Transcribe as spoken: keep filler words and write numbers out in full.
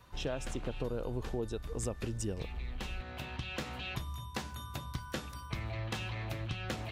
части, которые выходят за пределы.